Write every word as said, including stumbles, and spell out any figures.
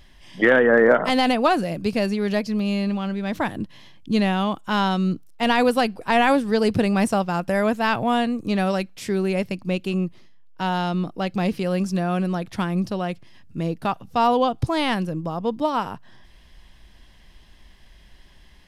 Yeah, yeah, yeah. And then it wasn't, because he rejected me and didn't want to be my friend, you know? Um, and I was like, and I was really putting myself out there with that one, you know, like truly, I think making um, like my feelings known and like trying to like make follow up plans and blah, blah, blah.